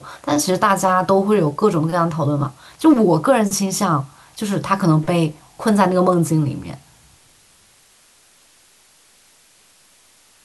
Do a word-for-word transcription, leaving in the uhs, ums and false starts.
但其实大家都会有各种各样的讨论嘛。就我个人倾向，就是他可能被困在那个梦境里面。